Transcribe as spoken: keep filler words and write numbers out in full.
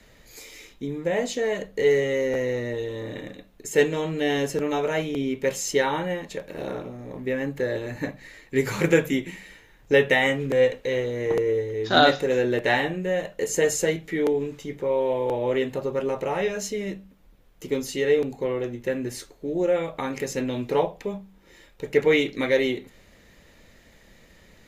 Invece, eh, se non, se non avrai persiane, cioè, eh, ovviamente ricordati le tende e di Certo. mettere delle tende. E se sei più un tipo orientato per la privacy, ti consiglierei un colore di tende scura, anche se non troppo, perché poi magari